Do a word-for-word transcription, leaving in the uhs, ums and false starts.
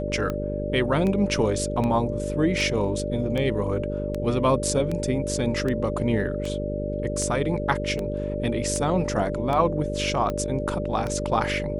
Picture, a random choice among the three shows in the neighborhood was about seventeenth century buccaneers. Exciting action and a soundtrack loud with shots and cutlass clashing.